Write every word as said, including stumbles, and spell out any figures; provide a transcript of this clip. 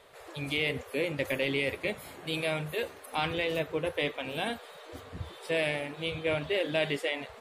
இங்கேயே இருக்குது, இந்த கடையிலேயே இருக்குது. நீங்கள் வந்துட்டு ஆன்லைனில் கூட பே பண்ணலாம். நீங்கள் வந்துட்டு எல்லா டிசைன்